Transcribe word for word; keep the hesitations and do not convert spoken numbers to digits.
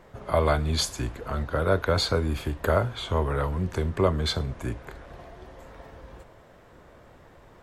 hel·lenístic, encara que s'edificà sobre un temple més antic.